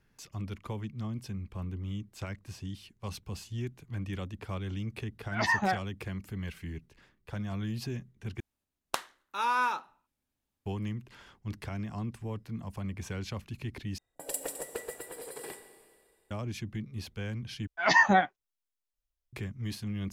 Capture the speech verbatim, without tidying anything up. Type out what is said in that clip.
An der Covid neunzehn Pandemie zeigte sich, was passiert, wenn die radikale Linke keine sozialen Kämpfe mehr führt, keine Analyse der ah! vornimmt und keine Antworten auf eine gesellschaftliche Krise. Das Solidarische Bündnis Bern schrieb, müssen wir uns